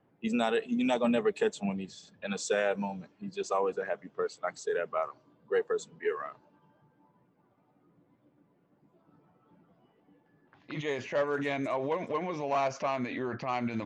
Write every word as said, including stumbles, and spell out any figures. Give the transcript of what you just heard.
he's not a, you're not gonna never catch him when he's in a sad moment. He's just always a happy person. I can say that about him. Great person to be around. E J, it's Trevor again. Uh, when when was the last time that you were timed in the